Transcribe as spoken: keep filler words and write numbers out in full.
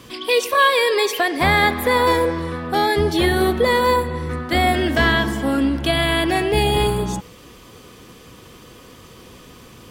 Ich freue mich von Herzen und juble, bin wach und gerne nicht.